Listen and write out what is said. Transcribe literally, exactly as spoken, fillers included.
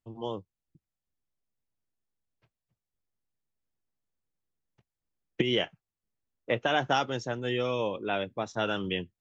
modo. Pilla. Esta la estaba pensando yo la vez pasada también.